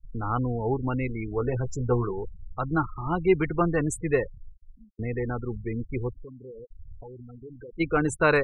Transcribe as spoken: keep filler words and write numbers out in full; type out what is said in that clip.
ನಾನು ಅವ್ರ ಮನೇಲಿ ಒಲೆ ಹಚ್ಚಿದ್ದವಳು ಅದನ್ನ ಹಾಗೆ ಬಿಟ್ಟು ಬಂದೆ ಅನಿಸ್ತಿದೆ. ಮನೇಲೇನಾದ್ರೂ ಬೆಂಕಿ ಹೊತ್ಕೊಂಡ್ರೆ ಅವ್ರ ಮಂಗನ್ ಗತಿ ಕಾಣಿಸ್ತಾರೆ.